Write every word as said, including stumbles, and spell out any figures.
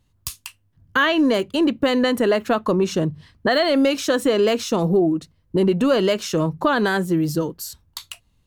I N E C, Independent Electoral Commission, na dem dey make sure say election hold, dem dey do election, come announce the results.